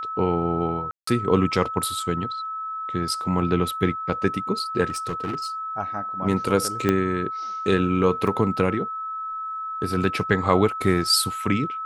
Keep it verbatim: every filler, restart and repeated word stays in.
o sí, o luchar por sus sueños, que es como el de los peripatéticos de Aristóteles, Ajá, como mientras Aristóteles. que el otro contrario es el de Schopenhauer, que es sufrir